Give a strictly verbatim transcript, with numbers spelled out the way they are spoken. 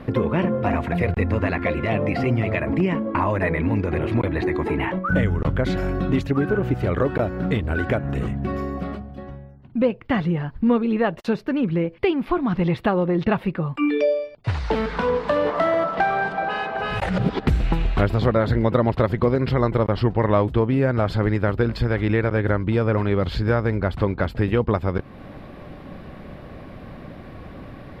Tu hogar para ofrecerte toda la calidad, diseño y garantía ahora en el mundo de los muebles de cocina. Eurocasa, distribuidor oficial Roca en Alicante. Bectalia, movilidad sostenible, te informa del estado del tráfico. A estas horas encontramos tráfico denso en la entrada sur por la autovía, en las avenidas de Elche, de Aguilera, de Gran Vía, de la Universidad, en Gastón Castelló, Plaza de...